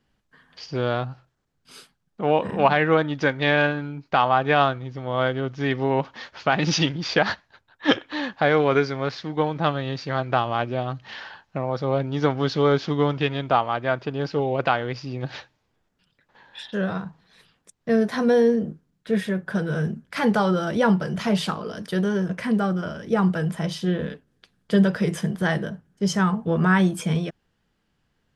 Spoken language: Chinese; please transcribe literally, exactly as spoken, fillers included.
是啊，我我还说你整天打麻将，你怎么就自己不反省一下？还有我的什么叔公，他们也喜欢打麻将，然后我说你怎么不说叔公天天打麻将，天天说我打游戏呢？是啊，呃，他们就是可能看到的样本太少了，觉得看到的样本才是真的可以存在的。就像我妈以前也。